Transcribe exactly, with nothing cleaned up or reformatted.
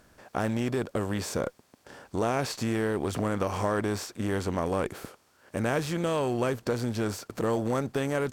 I needed a reset. Last year was one of the hardest years of my life. And as you know, life doesn't just throw one thing at a